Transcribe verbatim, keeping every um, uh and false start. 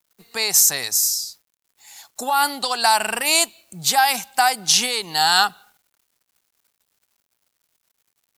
peces. Cuando la red ya está llena,